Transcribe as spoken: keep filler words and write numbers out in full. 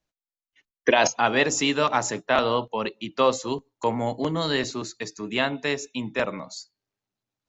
Tras haber sido aceptado por Itosu como uno de sus estudiantes internos.